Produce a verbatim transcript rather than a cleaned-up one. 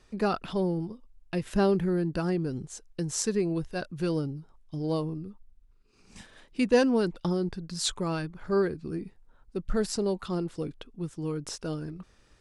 Got home, I found her in diamonds and sitting with that villain alone. He then went on to describe hurriedly the personal conflict with Lord Steyne.